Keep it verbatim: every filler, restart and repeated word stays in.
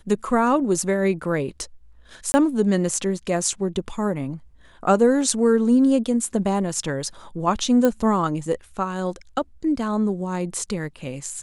The crowd was very great. Some of the minister's guests were departing. Others were leaning against the banisters, watching the throng as it filed up and down the wide staircase.